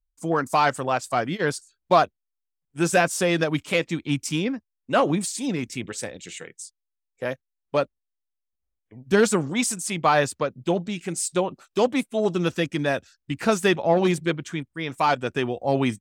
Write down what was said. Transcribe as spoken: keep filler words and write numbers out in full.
four and five for the last five years. But does that say that we can't do eighteen? No, we've seen eighteen percent interest rates. Okay. But there's a recency bias, but don't be, cons- don't, don't be fooled into thinking that because they've always been between three and five, that they will always